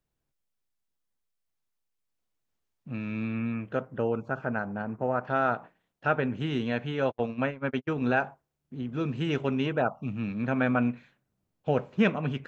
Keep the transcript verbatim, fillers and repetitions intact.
อืมก็โดนซะขนาดนั้นเพราะว่าถ้าถ้าเป็นพี่ไงพี่ก็คงไม่ไม่ไปยุ่งแล้วอีรุ่นพี่คนนี้แบบอือหือทำไมมันโหดเหี้ยมอำมหิต